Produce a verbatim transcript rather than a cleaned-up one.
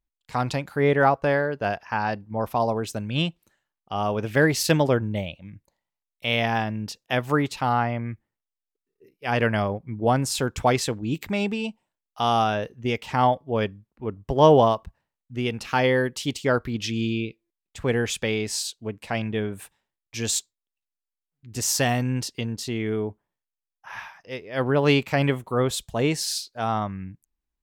content creator out there that had more followers than me, uh, with a very similar name. And every time, I don't know, once or twice a week, maybe, uh, the account would, would blow up. The entire T T R P G Twitter space would kind of just descend into a really kind of gross place. Um,